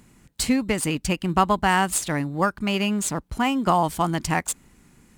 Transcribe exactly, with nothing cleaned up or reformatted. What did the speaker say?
too busy taking bubble baths during work meetings or playing golf on the text.